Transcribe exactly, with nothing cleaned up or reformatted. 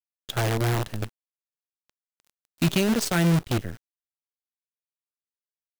tied around him. He came to Simon Peter.